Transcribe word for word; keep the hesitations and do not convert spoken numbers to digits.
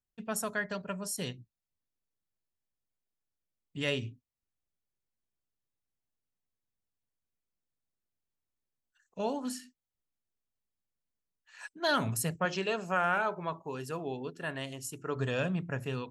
e passar o cartão para você. E aí? Ou você... Não, você pode levar alguma coisa ou outra, né? Se programe para ver